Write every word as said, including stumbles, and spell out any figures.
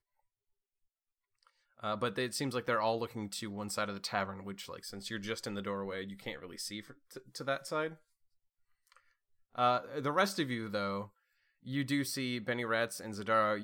Uh, but it seems like they're all looking to one side of the tavern, which, like, since you're just in the doorway, you can't really see for, t- to that side. Uh, the rest of you, though, you do see Benny Ratz and Zadara.